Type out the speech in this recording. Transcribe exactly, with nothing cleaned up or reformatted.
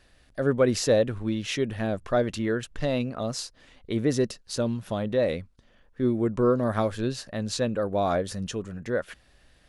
Everybody said we should have privateers paying us a visit some fine day, who would burn our houses and send our wives and children adrift.